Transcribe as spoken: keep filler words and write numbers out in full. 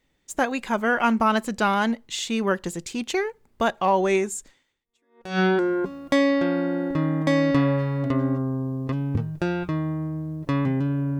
that we cover on Bonnets at Dawn. She worked as a teacher, but always